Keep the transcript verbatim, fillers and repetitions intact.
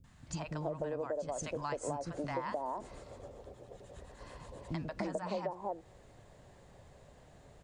take a little bit of artistic license with that. And because I have